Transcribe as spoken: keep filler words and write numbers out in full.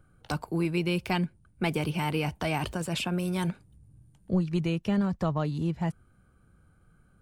Újvidéken. Megyeri Henrietta járt az eseményen. Újvidéken a tavalyi évhez